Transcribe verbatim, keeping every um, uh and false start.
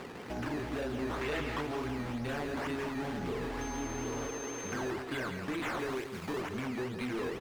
Deseando dominar el mundo. Resplandece dos mil veintidós.